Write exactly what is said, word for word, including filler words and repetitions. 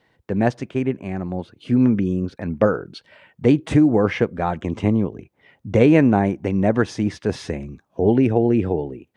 domesticated animals, human beings, and birds. They too worship God continually. Day and night they never cease to sing, Holy, holy, holy